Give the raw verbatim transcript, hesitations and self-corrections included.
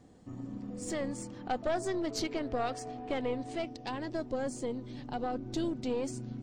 Since a person with chickenpox can infect another person about two days